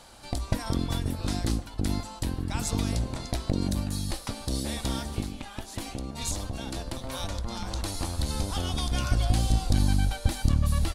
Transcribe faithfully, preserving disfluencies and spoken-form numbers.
É a Mãe Black. Casou, hein? Tem maquiagem e Santana é tão caro.